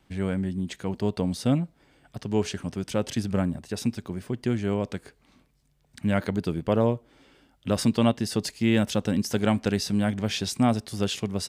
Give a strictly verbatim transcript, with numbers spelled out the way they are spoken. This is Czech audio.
že jo, em jedna u toho Thompson a to bylo všechno, to byly třeba tři zbraně. A teď já jsem to jako vyfotil, že jo, a tak nějak aby to vypadalo. Dal jsem to na ty socky, na třeba ten Instagram, který jsem nějak dva tisíce šestnáct, to začalo